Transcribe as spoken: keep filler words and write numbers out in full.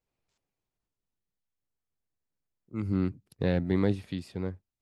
Uhum. É bem mais difícil, né?